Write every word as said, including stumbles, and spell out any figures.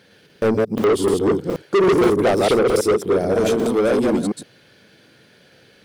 Ben doğrusu kırmızı biraz aşağı arası yapılıyor. Yani. Başımız böyle yemeyiz.